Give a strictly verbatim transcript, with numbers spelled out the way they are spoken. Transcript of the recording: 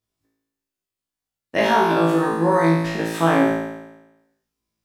They hung over a roaring pit of fire.